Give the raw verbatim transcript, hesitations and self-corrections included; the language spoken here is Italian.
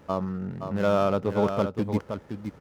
um, nella la tua facoltà più difficile.